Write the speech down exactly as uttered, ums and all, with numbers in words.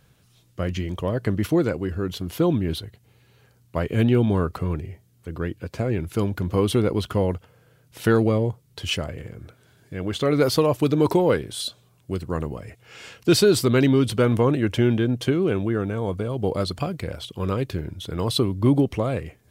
by Gene Clark. And before that, we heard some film music by Ennio Morricone, the great Italian film composer, that was called Farewell to Cheyenne. And we started that set off with the McCoys with Runaway. This is The Many Moods of Ben Vaughn that you're tuned into, and we are now available as a podcast on iTunes and also Google Play.